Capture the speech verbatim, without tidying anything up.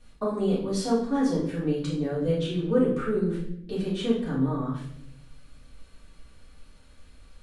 only it was so pleasant for me to know that you would approve if it should come off.